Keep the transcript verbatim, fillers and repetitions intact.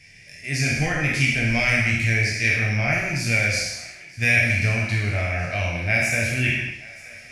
is important to keep in mind because it reminds us that we don't do it on our own. And that's, that's really